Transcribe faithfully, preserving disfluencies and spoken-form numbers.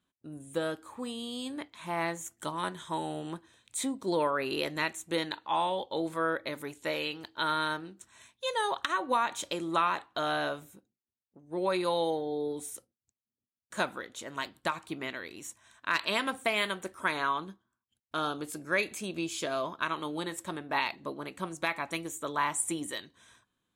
the queen has gone home to glory, and that's been all over everything. Um, you know, I watch a lot of royals coverage and like documentaries. I am a fan of The Crown. Um, it's a great T V show. I don't know when it's coming back, but when it comes back, I think it's the last season.